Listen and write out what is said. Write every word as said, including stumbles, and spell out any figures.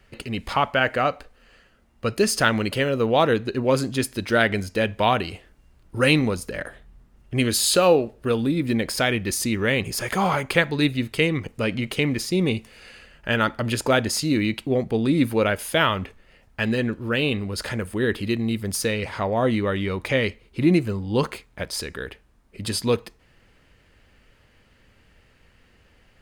and he popped back up. But this time when he came out of the water, it wasn't just the dragon's dead body. Rain was there. And he was so relieved and excited to see Rain. He's like, oh, I can't believe you came, like you came to see me. And I'm, I'm just glad to see you. You won't believe what I've found. And then Rain was kind of weird. He didn't even say, how are you? Are you okay? He didn't even look at Sigurd. He just looked.